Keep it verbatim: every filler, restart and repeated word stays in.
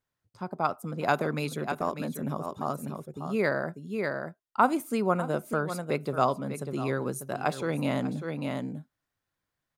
talk about some of the other major developments in health policy for the year. The year, obviously, one of the first big developments of the year was the ushering in, ushering in